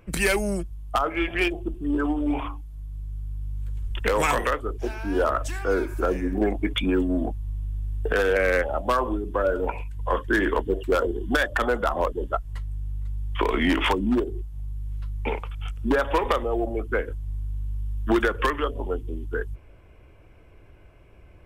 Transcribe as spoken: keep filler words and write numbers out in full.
Pierre où? Arrivé Pierre où? Et on comprend ça Pierre. Arrivé Pierre où? Eh, about we buy or say obviously na Canada or that for you for years. The problem I will say with the previous government is that